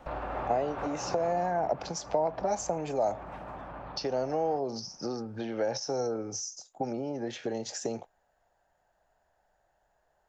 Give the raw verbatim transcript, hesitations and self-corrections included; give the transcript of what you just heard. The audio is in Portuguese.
Aí isso é a principal atração de lá. Tirando os, os diversas comidas diferentes que você encontra.